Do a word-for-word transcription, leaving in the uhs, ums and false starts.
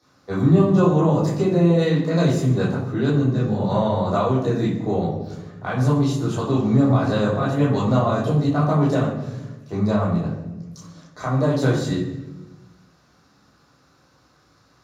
예 운영적으로 어떻게 될 때가 있습니다. 다 불렸는데 뭐 어 나올 때도 있고 안성기 씨도 저도 운명 맞아요. 빠지면 못 나와요. 쫑디 땅따블장 굉장합니다. 강달철 씨